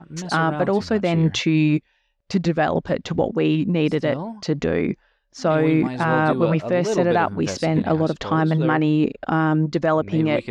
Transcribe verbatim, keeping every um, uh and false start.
uh, but also then here. to to develop it to what we needed Still? it to do. So yeah, we uh, well when a, we first set it up, we spent a lot of time and money um, developing it.